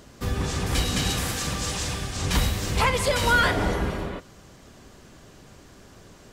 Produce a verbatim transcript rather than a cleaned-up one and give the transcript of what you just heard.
Penitent one!